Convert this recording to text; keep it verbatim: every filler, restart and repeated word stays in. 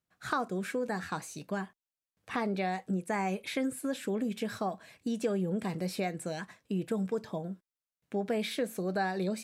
好读书的好习惯，盼着你在深思熟虑之后，依旧勇敢地选择与众不同，不被世俗的流行